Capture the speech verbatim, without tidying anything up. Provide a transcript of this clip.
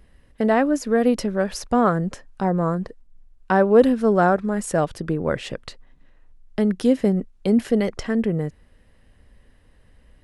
And I was ready to respond, Armand. I would have allowed myself to be worshipped and given infinite tenderness.